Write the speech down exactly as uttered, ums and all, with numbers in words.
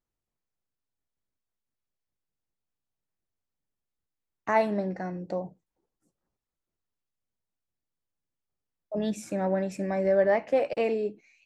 Ay, me encantó. Buenísima, buenísima. Y de verdad que el,